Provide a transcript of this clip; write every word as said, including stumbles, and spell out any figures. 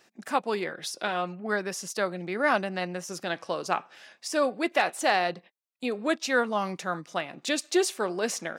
couple years um, where this is still going to be around, and then this is going to close up. So with that said, you know, what's your long-term plan? Just just for listeners,